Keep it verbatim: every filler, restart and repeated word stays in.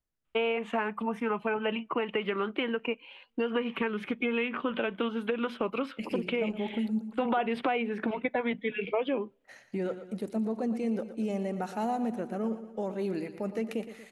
Esa, como si uno fuera un delincuente. Yo no entiendo que los mexicanos que tienen en contra entonces de los otros, Es que yo porque tampoco, en- son varios países como que también tienen rollo. yo, yo tampoco entiendo. Y en la embajada me trataron horrible. Ponte que